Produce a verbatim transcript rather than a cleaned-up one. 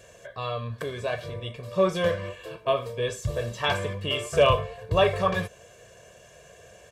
um, who is actually the composer of this fantastic piece. So, like, comment,